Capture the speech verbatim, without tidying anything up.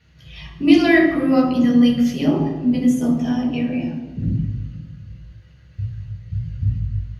Miller grew up in the Lakefield, Minnesota area.